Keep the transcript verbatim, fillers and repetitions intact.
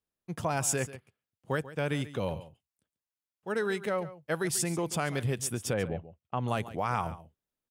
Classic Puerto Rico. Puerto Rico, every single time it hits the table, I'm like, wow,